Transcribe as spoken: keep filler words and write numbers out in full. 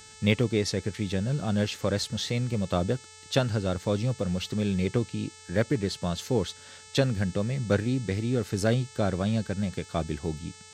NATO के secretary general आनर्श फोरेस्मुसेन के मुताबिक चंद हज़ार फौजियों पर मुश्तमिल नेटो की रैपिड रिस्पांस फोर्स चंद घंटों में बर्री, बहरी और फ़िज़ाई कार्रवाइयाँ करने के काबिल होगी।